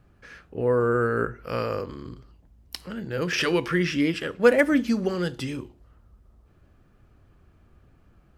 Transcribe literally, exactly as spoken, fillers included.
or, um, I don't know, show appreciation, whatever you want to do.